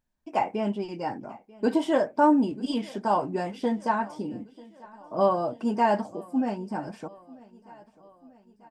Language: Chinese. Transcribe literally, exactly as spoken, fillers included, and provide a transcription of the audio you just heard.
改变这一点的，尤其是当你意识到原生家庭，呃，给你带来的负负面影响的时候。